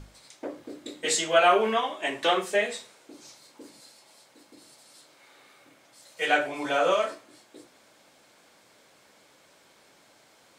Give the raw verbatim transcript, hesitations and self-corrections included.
es igual a uno, entonces el acumulador